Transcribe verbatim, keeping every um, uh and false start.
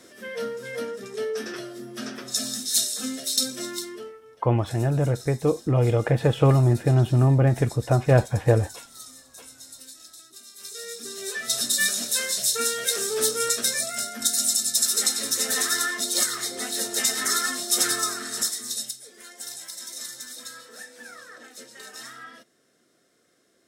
Como señal de respeto, los iroqueses solo mencionan su nombre en circunstancias especiales.